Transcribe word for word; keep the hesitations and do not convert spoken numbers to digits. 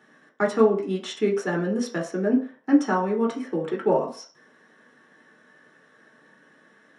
I told each to examine the specimen and tell me what he thought it was.